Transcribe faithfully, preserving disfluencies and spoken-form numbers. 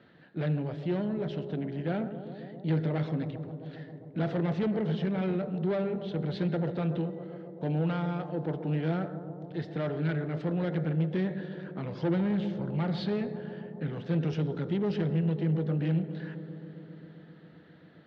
la innovación, la sostenibilidad y el trabajo en equipo. La formación profesional dual se presenta, por tanto, como una oportunidad extraordinaria, una fórmula que permite a los jóvenes formarse en los centros educativos y al mismo tiempo también